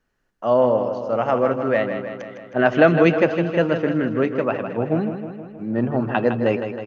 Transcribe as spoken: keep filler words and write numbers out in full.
اه الصراحة برضو يعني، انا افلام بويكا في كذا فيلم البويكا بحبهم، منهم حاجات زي